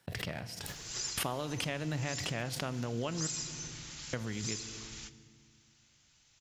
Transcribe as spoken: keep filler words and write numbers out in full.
Hatcast. Follow the Cat in the Hatcast on the one wherever you get